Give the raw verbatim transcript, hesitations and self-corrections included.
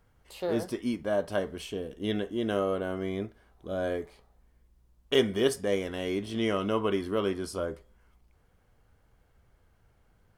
Sure. Is to eat that type of shit. You know, you know what I mean? Like, in this day and age, you know, nobody's really just like,